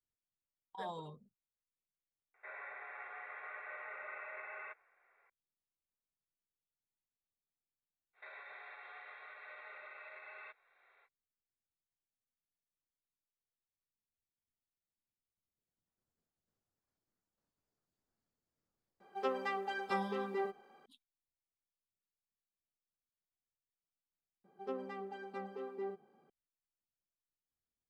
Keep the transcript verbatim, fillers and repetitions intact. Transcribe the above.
对，哦，哦，